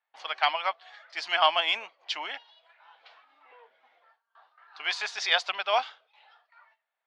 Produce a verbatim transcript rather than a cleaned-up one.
von der Kamera gehabt. Diesmal haben wir ihn, Chewie. Du bist jetzt das erste Mal da?